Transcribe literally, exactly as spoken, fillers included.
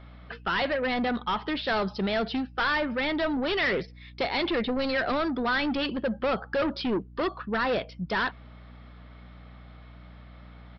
Five at random off their shelves to mail to five random winners. To enter to win your own blind date with a book, go to book riot dot com.